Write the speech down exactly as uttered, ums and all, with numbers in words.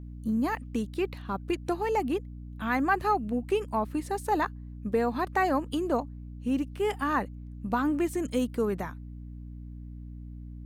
ᱤᱧᱟᱹᱜ ᱴᱤᱠᱤᱴ ᱦᱟᱹᱯᱤᱫ ᱫᱚᱦᱚᱭ ᱞᱟᱹᱜᱤᱫ ᱟᱭᱢᱟ ᱫᱷᱟᱣ ᱵᱩᱠᱤᱝ ᱚᱯᱷᱤᱥᱟᱨ ᱥᱟᱞᱟᱜ ᱵᱮᱣᱦᱟᱨ ᱛᱟᱭᱚᱢ ᱤᱧ ᱫᱚ ᱦᱤᱨᱠᱷᱟᱹ ᱟᱨ ᱵᱟᱝᱵᱮᱥᱤᱧ ᱟᱹᱭᱠᱟᱹᱣ ᱮᱫᱟ ᱾